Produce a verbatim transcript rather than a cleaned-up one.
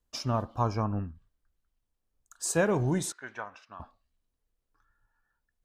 Շնար բաժանում։ Սերը հույս կջանչնա։